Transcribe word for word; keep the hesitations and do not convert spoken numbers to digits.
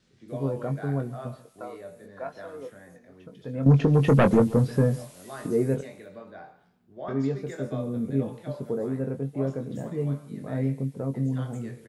tipo de campo igual. Entonces estaba en mi casa, mucho, tenía mucho, mucho patio, entonces de ahí de, yo vivía cerca como de un río, entonces por ahí de repente iba a caminar y ahí había encontrado como unos hongos.